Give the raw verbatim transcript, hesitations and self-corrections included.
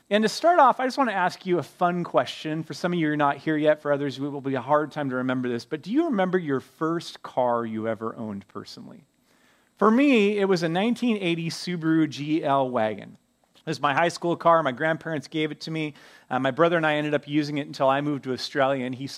And to start off, I just want to ask you a fun question. For some of you who are not here yet, for others, it will be a hard time to remember this, but do you remember your first car you ever owned personally? For me, it was a nineteen eighty Subaru G L wagon. It was my high school car. My grandparents gave it to me. Uh, my brother and I ended up using it until I moved to Australia, and he